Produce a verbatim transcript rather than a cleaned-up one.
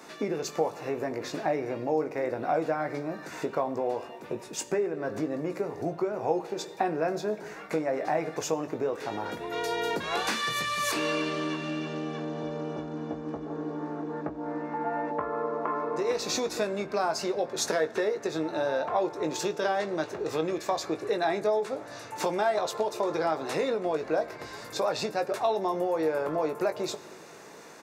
Iedere sport heeft denk ik zijn eigen mogelijkheden en uitdagingen. Je kan door het spelen met dynamieken, hoeken, hoogtes en lenzen kun jij je eigen persoonlijke beeld gaan maken. De eerste shoot vindt nu plaats hier op Strijp T. Het is een uh, oud industrieterrein met vernieuwd vastgoed in Eindhoven. Voor mij als sportfotograaf een hele mooie plek. Zoals je ziet heb je allemaal mooie, mooie plekjes.